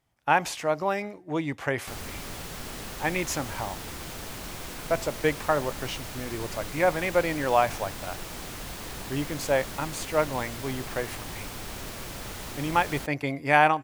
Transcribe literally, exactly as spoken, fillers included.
I'm struggling. Will you pray for me? I need some help. That's a big part of what Christian community looks like. Do you have anybody in your life like that? Where you can say, I'm struggling. Will you pray for me? And you might be thinking, yeah, I don't